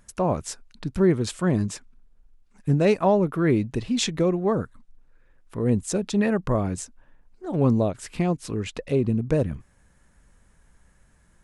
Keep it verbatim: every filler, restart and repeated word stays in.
thoughts to three of his friends, and they all agreed that he should go to work, for in such an enterprise no one lacks counselors to aid and abet him.